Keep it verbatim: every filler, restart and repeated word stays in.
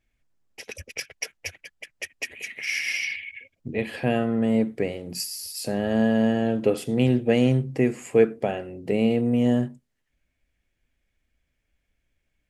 Déjame pensar. dos mil veinte fue pandemia.